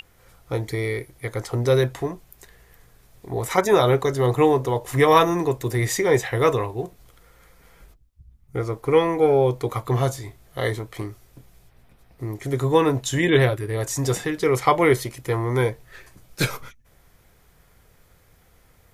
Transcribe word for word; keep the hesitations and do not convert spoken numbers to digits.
아니면 되게 약간 전자제품 뭐 사지는 않을 거지만 그런 것도 막 구경하는 것도 되게 시간이 잘 가더라고. 그래서 그런 것도 가끔 하지, 아이쇼핑. 음, 근데 그거는 주의를 해야 돼. 내가 진짜 실제로 사버릴 수 있기 때문에